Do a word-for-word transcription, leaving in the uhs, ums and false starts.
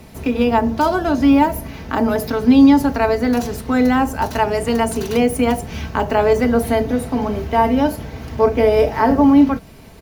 que llegan todos los días a nuestros niños a través de las escuelas, a través de las iglesias, a través de los centros comunitarios, porque algo muy importante